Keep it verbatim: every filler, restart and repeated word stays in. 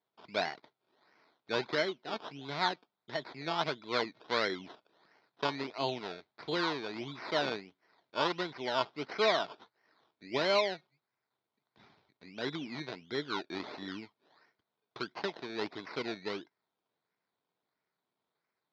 that. Okay? That's not, that's not a great phrase from the owner. Clearly, he's saying, Urban's lost the trust. Well, maybe even bigger issue, particularly considered that